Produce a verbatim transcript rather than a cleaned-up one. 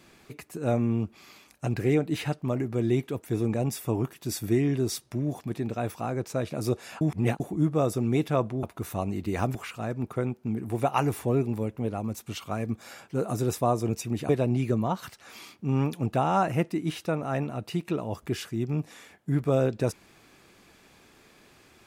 Ähm, André und ich hatten mal überlegt, ob wir so ein ganz verrücktes, wildes Buch mit den drei Fragezeichen, also ein Buch über so ein Metabuch, abgefahrene Idee, haben wir schreiben könnten, wo wir alle Folgen wollten wir damals beschreiben. Also das war so eine ziemlich, haben wir dann nie gemacht. Und da hätte ich dann einen Artikel auch geschrieben über das